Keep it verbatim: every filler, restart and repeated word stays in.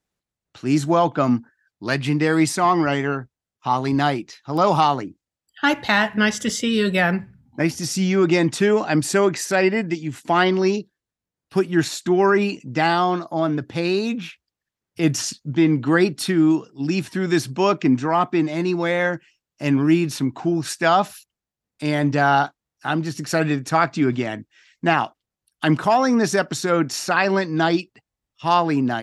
Please welcome legendary songwriter Holly Knight. Hello, Holly. Hi, Pat. Nice to see you again. Nice to see you again, too. I'm so excited that you finally put your story down on the page. It's been great to leaf through this book and drop in anywhere and read some cool stuff. And uh, I'm just excited to talk to you again. Now, I'm calling this episode Silent Night, Holly Night.